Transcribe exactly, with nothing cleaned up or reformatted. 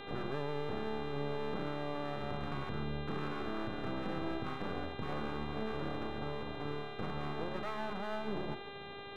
Hold on home,